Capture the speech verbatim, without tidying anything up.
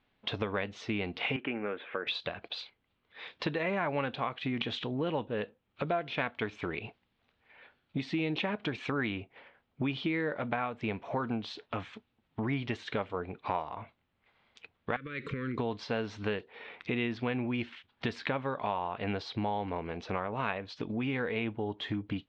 to the Red Sea and taking those first steps. Today I want to talk to you just a little bit about chapter three. You see, in chapter three, we hear about the importance of rediscovering awe. Rabbi Korngold says that it is when we f- discover awe in the small moments in our lives that we are able to be